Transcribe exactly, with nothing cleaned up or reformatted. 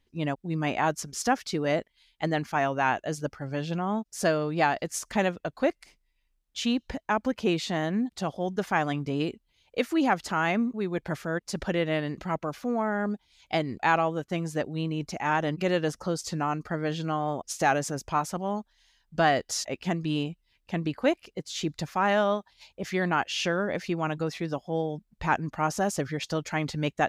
you know, we might add some stuff to it and then file that as the provisional. So yeah, it's kind of a quick, cheap application to hold the filing date. If we have time, we would prefer to put it in proper form and add all the things that we need to add and get it as close to non-provisional status as possible. But it can be can be quick. It's cheap to file. If you're not sure if you want to go through the whole patent process, if you're still trying to make that